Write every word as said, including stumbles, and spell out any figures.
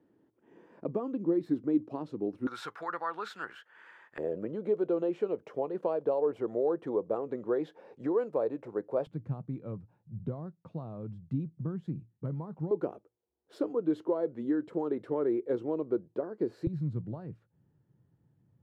Abounding Grace is made possible through the support of our listeners. And when you give a donation of twenty-five dollars or more to Abounding Grace, you're invited to request a copy of Dark Clouds, Deep Mercy by Mark Rogoff. Some would describe the year twenty twenty as one of the darkest seasons of life.